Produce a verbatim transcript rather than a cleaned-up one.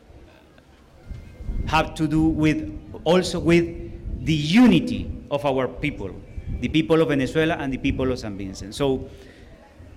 have to do with also with the unity of our people, the people of Venezuela and the people of Saint Vincent. So